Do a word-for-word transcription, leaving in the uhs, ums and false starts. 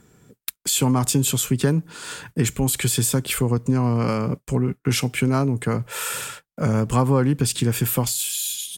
sur Martin sur ce week-end. Et je pense que c'est ça qu'il faut retenir euh, pour le, le championnat. Donc, euh, euh, bravo à lui parce qu'il a fait force